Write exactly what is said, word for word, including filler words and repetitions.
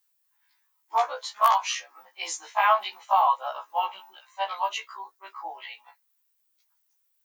Robert Marsham is the founding father of modern phonological recording.